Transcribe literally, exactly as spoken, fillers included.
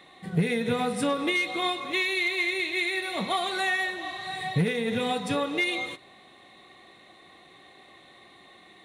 হে রজনী গভীর হলে হে রজনী